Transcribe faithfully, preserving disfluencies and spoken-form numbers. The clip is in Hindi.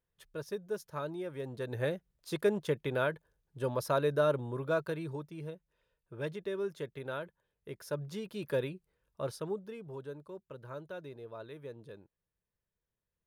कुछ प्रसिद्ध स्थानीय व्यंजन हैं चिकन चेट्टिनाड जो मसालेदार मुर्गा करी होती है, वेजिटेबल चेट्टिनाड एक सब्जी की करी और समुद्री भोजन को प्रधानता देने वाले व्यंजन।